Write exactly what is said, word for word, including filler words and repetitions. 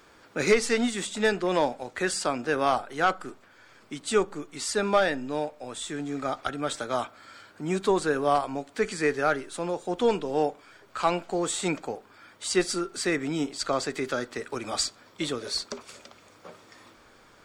平成にじゅうななねん度の決算では約いちおくせんまん円の収入がありましたが、入湯税は目的税であり、そのほとんどを観光振興、施設整備に使わせていただいております。以上です。